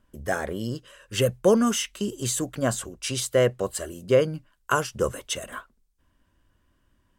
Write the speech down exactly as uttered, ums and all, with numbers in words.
darí, že ponožky i sukňa sú čisté po celý deň až do večera.